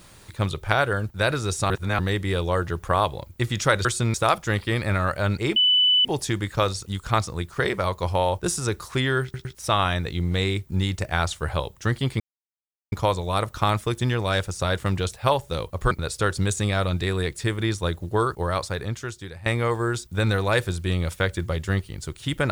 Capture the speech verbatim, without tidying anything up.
becomes a pattern, that is a sign that there may be a larger problem. If you try to person stop drinking and are unable to because you constantly crave alcohol, this is a clear sign that you may need to ask for help. Drinking can cause a lot of conflict in your life aside from just health, though. A person that starts missing out on daily activities like work or outside interests due to hangovers, then their life is being affected by drinking. So keep an